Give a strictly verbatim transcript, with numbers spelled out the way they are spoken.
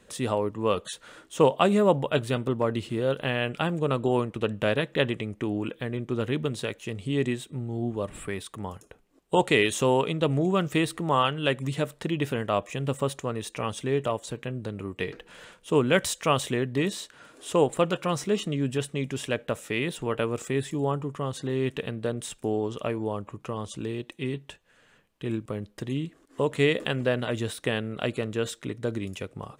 see how it works. So I have an example body here, and I'm gonna go into the direct editing tool, and into the ribbon section here is move or face command. Okay, so in the move and face command, like we have three different options. The first one is translate, offset, and then rotate. So let's translate this. So for the translation, you just need to select a face, whatever face you want to translate, and then suppose I want to translate it till point three. Okay, and then I just can I can just click the green check mark.